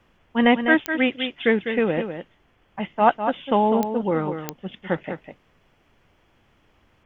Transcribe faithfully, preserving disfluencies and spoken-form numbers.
When I first reached through to it, I thought the soul of the world was perfect.